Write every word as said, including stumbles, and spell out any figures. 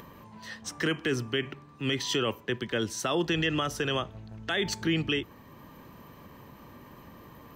Script is bit mixture of typical South Indian mass cinema, tight screenplay,